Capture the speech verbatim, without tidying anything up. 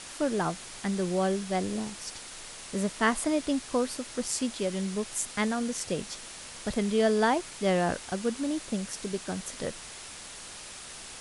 for love and the world well lost is a fascinating course of procedure in books and on the stage, but in real life there are a good many things to be considered.